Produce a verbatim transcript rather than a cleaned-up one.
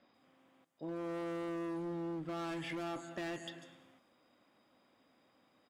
Om Vajrapet.